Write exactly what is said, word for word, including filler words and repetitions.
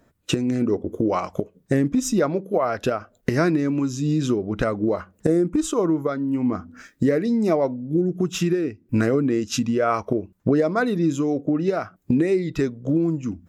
kye ngenda okukuwaako. Empisi yamukwata era n'emuziyiza obutagwa. Empisi oluvannyuma yalinnya waggulu ku kire nayo n'ekiryako. Bwe yamaliriza okulya n'eyita eggunju